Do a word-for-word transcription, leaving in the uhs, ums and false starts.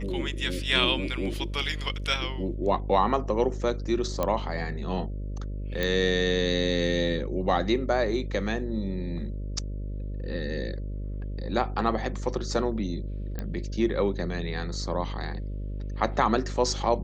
الكوميديا فيها اه من المفضلين وقتها و... و... وعمل تجارب فيها كتير الصراحة يعني اه آه، وبعدين بقى ايه كمان آه، لا انا بحب فترة ثانوي بكتير قوي كمان يعني الصراحة يعني حتى عملت فيها اصحاب